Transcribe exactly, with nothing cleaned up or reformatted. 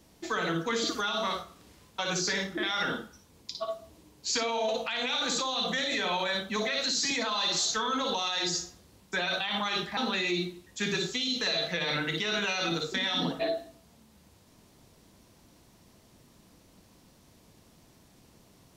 are pushed around by, by the same pattern. So I have this all on video, and you'll get to see how I externalize that Amorite penalty to defeat that pattern, to get it out of the family.